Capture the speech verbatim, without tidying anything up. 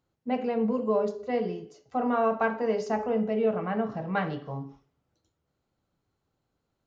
Mecklemburgo-Strelitz formaba parte del Sacro Imperio Romano Germánico.